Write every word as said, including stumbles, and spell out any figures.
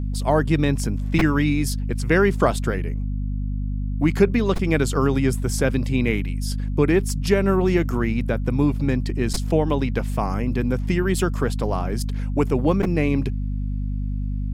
arguments and theories. It's very frustrating. We could be looking at as early as the seventeen eighties, but it's generally agreed that the movement is formally defined and the theories are crystallized with a woman named